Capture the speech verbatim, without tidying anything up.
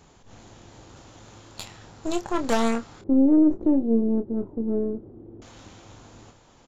Никуда, у меня настроение плохое.